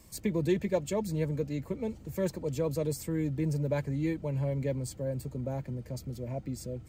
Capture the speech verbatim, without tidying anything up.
So people do pick up jobs and you haven't got the equipment. The first couple of jobs I just threw bins in the back of the ute, went home, gave them a spray and took them back, and the customers were happy. So